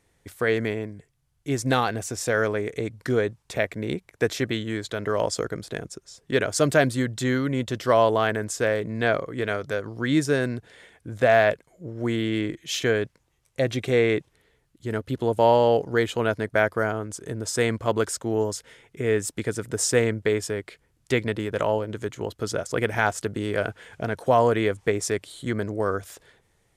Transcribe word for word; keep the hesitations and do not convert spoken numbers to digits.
framing is not necessarily a good technique that should be used under all circumstances. You know, sometimes you do need to draw a line and say, no, you know, the reason that we should educate, you know, people of all racial and ethnic backgrounds in the same public schools is because of the same basic dignity that all individuals possess. Like, it has to be a, an equality of basic human worth.